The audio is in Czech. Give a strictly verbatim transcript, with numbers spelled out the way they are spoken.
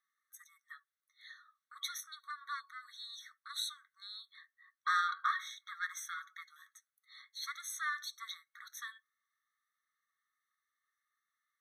třicet jedna. Účastníkům bylo pouhých osm dní a až devadesát pět let. šedesát čtyři procent